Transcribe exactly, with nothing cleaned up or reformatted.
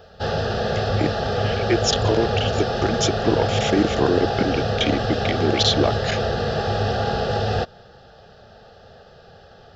It, it's called the principle of favorability, beginner's luck.